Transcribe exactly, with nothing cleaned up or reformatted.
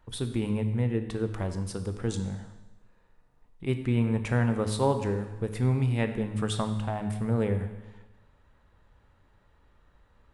of being admitted to the presence of the prisoner. It being the turn of a soldier with whom he had been for some time familiar,